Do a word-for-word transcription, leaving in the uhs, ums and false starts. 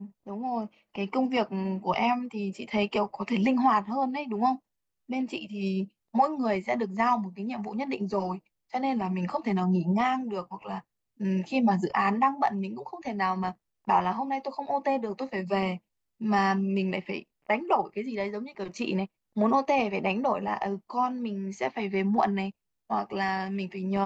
Đúng rồi, cái công việc của em thì chị thấy kiểu có thể linh hoạt hơn đấy đúng không? Bên chị thì mỗi người sẽ được giao một cái nhiệm vụ nhất định rồi, cho nên là mình không thể nào nghỉ ngang được, hoặc là ừm, khi mà dự án đang bận mình cũng không thể nào mà bảo là hôm nay tôi không ô tê được tôi phải về, mà mình lại phải đánh đổi cái gì đấy, giống như kiểu chị này muốn ô tê phải đánh đổi là ừ, con mình sẽ phải về muộn này, hoặc là mình phải nhờ